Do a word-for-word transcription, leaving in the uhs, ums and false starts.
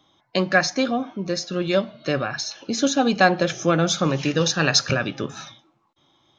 En castigo, destruyó Tebas, y sus habitantes fueron sometidos a la esclavitud.